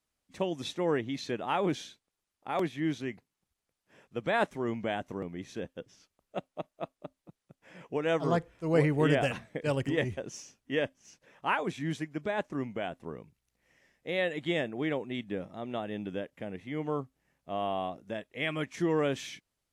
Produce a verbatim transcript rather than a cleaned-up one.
told the story. He said, I was I was using the bathroom bathroom, he says. Whatever. I like the way he worded yeah. that delicately. Yes, yes. I was using the bathroom bathroom. And, again, we don't need to – I'm not into that kind of humor, uh, that amateurish